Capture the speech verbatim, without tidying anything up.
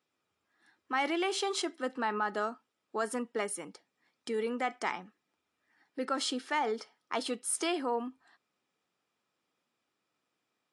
My relationship with my mother wasn't pleasant during that time because she felt I should stay home